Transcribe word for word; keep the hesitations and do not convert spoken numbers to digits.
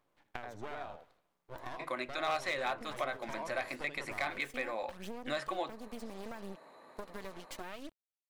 Me conecto a una base de datos para convencer a gente que se cambie, pero no es como...